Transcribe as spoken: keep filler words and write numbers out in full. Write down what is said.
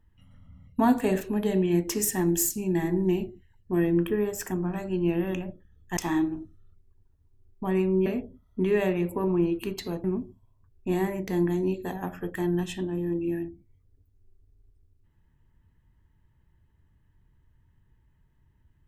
Mwaka elfu moja mia tisa hamsini na nne Mwalimu Julius Kambarage Nyerere tano. Mwalimu Nyerere ndiyo aliyekuwa mwenyekiti wa tano, yaani Tanganyika African National Union.